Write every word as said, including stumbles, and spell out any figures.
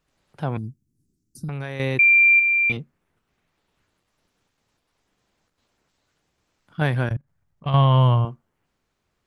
多分、考え、はいはい。ああ、